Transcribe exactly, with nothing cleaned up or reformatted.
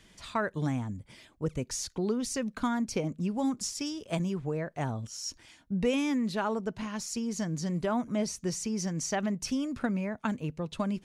Heartland with exclusive content you won't see anywhere else. Binge all of the past seasons and don't miss the season seventeen premiere on April twenty-fifth.